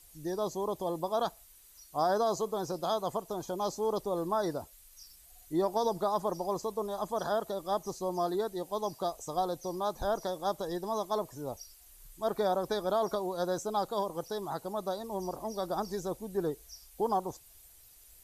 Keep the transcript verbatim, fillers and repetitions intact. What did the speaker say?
ديدا سورة البقرة آيات صدق سدحات أفرتن شنا سورة المائدة يقضب كأفر بقول صدق أفر حير كإقامة الصوماليات يقضب كسقال التمنات حير كإقامة عيد ماذا قلب كذا مركي أركتي غرالك وإذا سنة كهر قرتي محكمة إنه مرحوم كعنتي سكودلي كنا رفت